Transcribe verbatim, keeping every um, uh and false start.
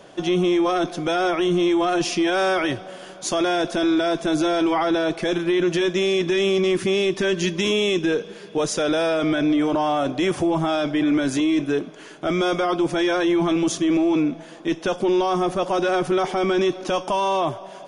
وأتباعه وأشياعه صلاة لا تزال على كر الجديدين في تجديد، وسلاما يرادفها بالمزيد. أما بعد، فيا أيها المسلمون، اتقوا الله فقد أفلح من اتقاه،